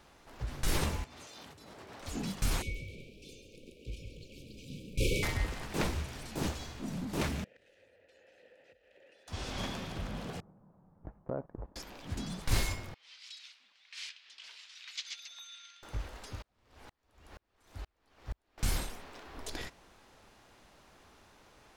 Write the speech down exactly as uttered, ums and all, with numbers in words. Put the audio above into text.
Так.